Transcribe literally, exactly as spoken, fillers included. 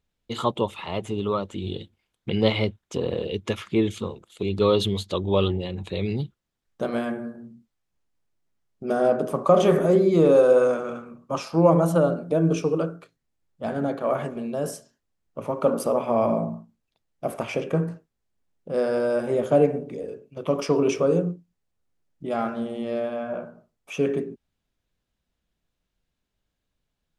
دي خطوة في حياتي دلوقتي من ناحية آه، التفكير في في الجواز مستقبلا، يعني فاهمني. تمام. ما بتفكرش في أي آه، مشروع مثلا جنب شغلك؟ يعني أنا كواحد من الناس بفكر بصراحة أفتح شركة. آه، هي خارج نطاق شغل شوية، يعني آه، في شركة